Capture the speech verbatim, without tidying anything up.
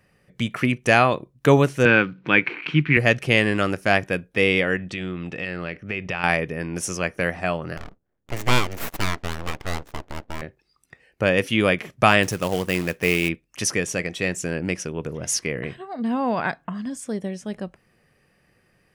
be creeped out. Go with the, like, keep your headcanon on the fact that they are doomed and, like, they died and this is, like, their hell now. But if you, like, buy into the whole thing that they just get a second chance, then it makes it a little bit less scary. I don't know. I, honestly, there's, like, a...